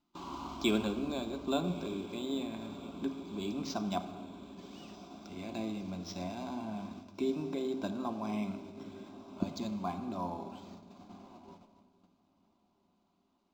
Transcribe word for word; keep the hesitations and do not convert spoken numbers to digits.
chịu ảnh hưởng rất lớn từ cái nước biển xâm nhập. Thì ở đây thì mình sẽ kiếm cái tỉnh Long An ở trên bản đồ.